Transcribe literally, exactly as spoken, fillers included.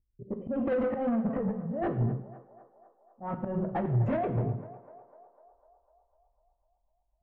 He goes into the zoo. God says, I did.